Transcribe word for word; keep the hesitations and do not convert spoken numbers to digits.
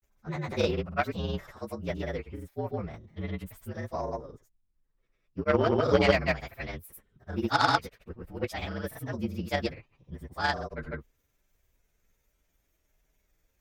They partially also the other because it's four four men and it just follows. You are well aware, my friends, of the object with, with which I am assembled to each other in this file or